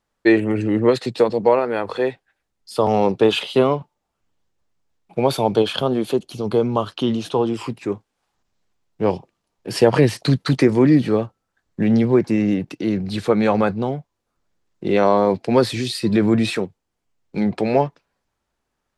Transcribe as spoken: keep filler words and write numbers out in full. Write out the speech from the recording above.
Et je, je- je vois ce que tu entends par là, mais après, ça empêche rien. Pour moi, ça empêche rien du fait qu'ils ont quand même marqué l'histoire du foot, tu vois. Genre, c'est après, c'est tout, tout évolue, tu vois. Le niveau était, est dix fois meilleur maintenant. Et euh, pour moi, c'est juste, c'est de l'évolution. Donc, pour moi,